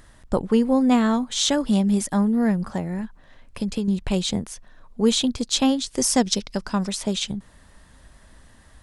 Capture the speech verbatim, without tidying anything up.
"But we will now show him his own room, Clara," continued Patience, wishing to change the subject of conversation.